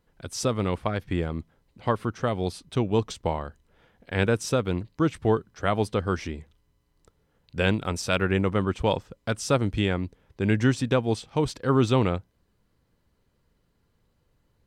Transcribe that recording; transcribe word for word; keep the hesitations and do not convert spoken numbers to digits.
At seven oh five p.m., Hartford travels to Wilkes-Barre, and at seven, Bridgeport travels to Hershey. Then, on Saturday, November twelfth, at seven p.m., the New Jersey Devils host Arizona,